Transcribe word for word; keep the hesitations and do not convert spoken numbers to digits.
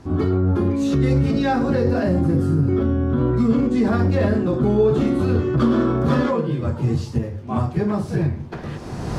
刺激にあふれた演説、軍事派遣の口実、テロには決して負けません。